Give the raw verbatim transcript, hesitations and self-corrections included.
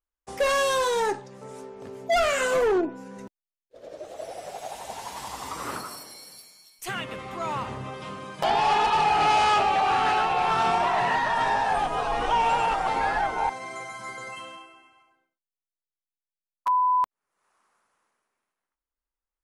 God! Wow! Time to brawl!